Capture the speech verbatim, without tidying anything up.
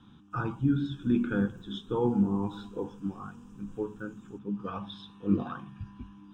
I use Flickr to store most of my important photographs online.